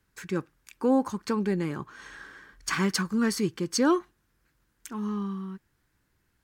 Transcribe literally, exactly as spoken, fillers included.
두렵고 걱정되네요. 잘 적응할 수 있겠죠? 어,